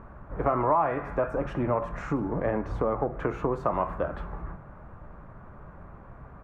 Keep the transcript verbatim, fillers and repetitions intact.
If I'm right, that's actually not true, and so I hope to show some of that.